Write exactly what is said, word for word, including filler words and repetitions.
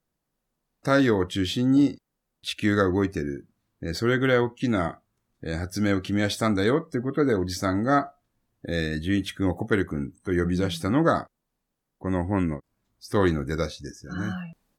太陽を中心に地球が動いている。それぐらい大きな発明を君はしたんだよっていうことで、おじさんが、えー、純一君をコペル君と呼び出したのが、この本のストーリーの出だしですよね。はい、